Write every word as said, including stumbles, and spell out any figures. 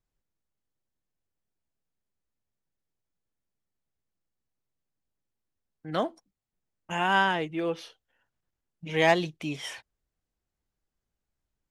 ¿No? Ay, Dios. Realities.